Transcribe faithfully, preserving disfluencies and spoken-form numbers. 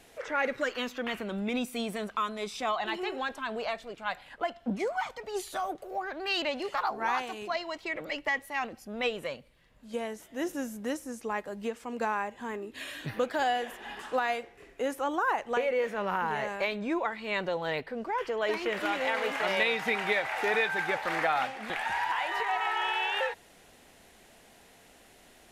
Try to play instruments in the mini seasons on this show, and I think one time we actually tried. Like, you have to be so coordinated. You got a right. lot to play with here to make that sound. It's amazing. Yes, this is this is like a gift from God, honey, because like it's a lot. Like it is a lot, yeah. and you are handling it. Congratulations on everything. Amazing gift. It is a gift from God.